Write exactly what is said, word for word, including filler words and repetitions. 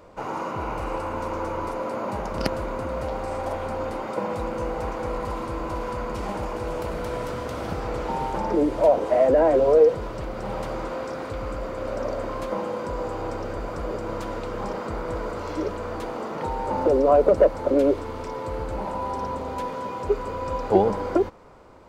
มึงออกแอร์ได้เลยอย่างน้อยก็เสร็จดีโอ้